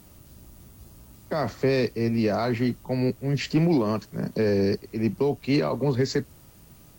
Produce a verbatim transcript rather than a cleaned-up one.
O café, ele age como um estimulante, né? É, ele bloqueia alguns receptores